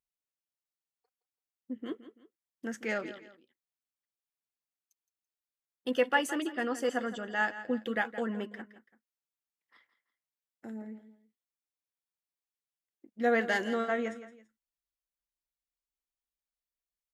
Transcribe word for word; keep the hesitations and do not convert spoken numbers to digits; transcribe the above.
Ujú, nos quedó bien. ¿En qué país americano se desarrolló la cultura olmeca? Ay, la verdad no la había